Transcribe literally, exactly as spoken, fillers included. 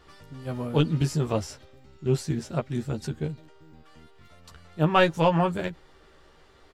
Jawohl. Und ein bisschen was Lustiges abliefern zu können. Ja, Mike, warum haben wir